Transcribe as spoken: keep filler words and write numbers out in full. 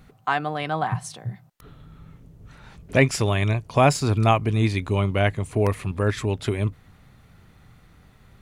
I'm Elena Laster. Thanks, Elena. Classes have not been easy going back and forth from virtual to in